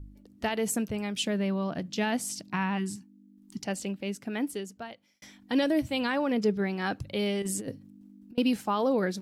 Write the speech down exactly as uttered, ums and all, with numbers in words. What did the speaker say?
that is something I'm sure they will adjust as the testing phase commences. But another thing I wanted to bring up is maybe followers